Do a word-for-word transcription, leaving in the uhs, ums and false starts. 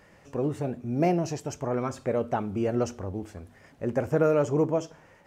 Producen menos estos problemas, pero también los producen. El tercero de los grupos